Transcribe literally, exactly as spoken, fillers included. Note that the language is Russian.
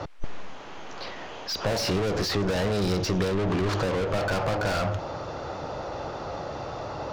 Спасибо, до свидания, я тебя люблю, второй, пока-пока.